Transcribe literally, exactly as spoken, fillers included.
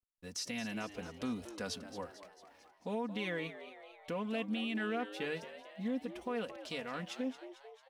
that standing up in a booth doesn't work. Oh, dearie, don't let me interrupt you. You're the toilet kid, aren't you?